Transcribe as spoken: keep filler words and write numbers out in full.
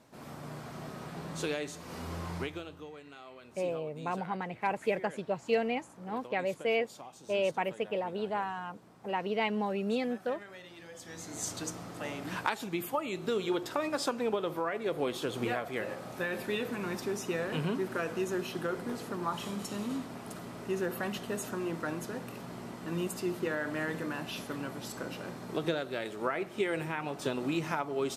Eh, vamos a manejar ciertas situaciones, ¿no? Que a veces eh, parece que la vida, la vida en movimiento. Actually, before you do, you were telling us something about a variety of oysters we yeah, have here. There are three different oysters here. Mm-hmm. We've got, these are Shigokus from Washington, these are French Kiss from New Brunswick, and these two here are Marigamesh from Nova Scotia. Look at that, guys. Right here in Hamilton, we have oysters.